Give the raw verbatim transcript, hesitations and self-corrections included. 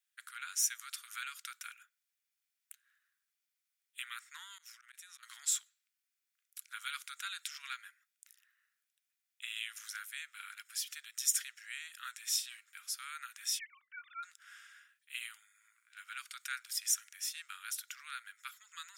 que là, c'est votre valeur totale. Et maintenant, vous le mettez dans un grand seau. La valeur totale est toujours la même. Et vous avez bah, la possibilité de distribuer un déci à une personne, un déci à une autre personne, et on, la valeur totale de ces cinq décis bah, reste toujours la même. Par contre, maintenant,